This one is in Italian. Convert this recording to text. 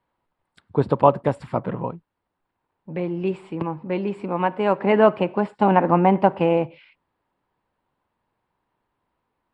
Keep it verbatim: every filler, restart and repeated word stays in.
questo podcast fa per voi. Bellissimo, bellissimo Matteo, credo che questo è un argomento che